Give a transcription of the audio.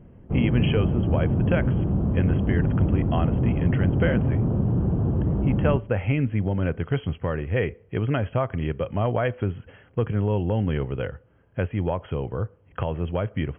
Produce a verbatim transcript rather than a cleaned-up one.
He even shows his wife the text, in the spirit of complete honesty and transparency. He tells the Hainsey woman at the Christmas party, hey, it was nice talking to you, but my wife is looking a little lonely over there. As he walks over, he calls his wife beautiful.